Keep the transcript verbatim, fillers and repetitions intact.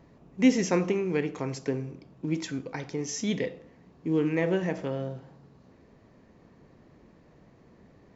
this is something very constant, which I can see that you will never have a